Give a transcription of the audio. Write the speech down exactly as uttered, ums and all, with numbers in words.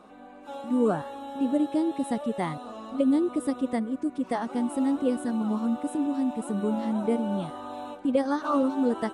dua. Diberikan kesakitan. Dengan kesakitan itu kita akan senantiasa memohon kesembuhan-kesembuhan darinya. Tidaklah Allah meletakkan